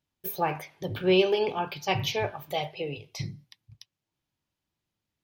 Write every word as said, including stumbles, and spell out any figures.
reflect the prevailing architecture of that period.